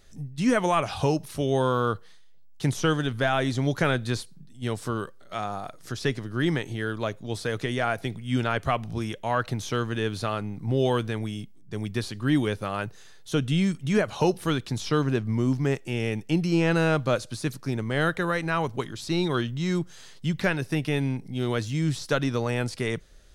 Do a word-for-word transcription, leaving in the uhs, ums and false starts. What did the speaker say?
Do you have a lot of hope for conservative values? And we'll kind of just, you know, for uh, for sake of agreement here, like we'll say, okay, yeah, I think you and I probably are conservatives on more than we than we disagree with on. So do you do you have hope for the conservative movement in Indiana, but specifically in America right now with what you're seeing? Or are you you kind of thinking, you know, as you study the landscape,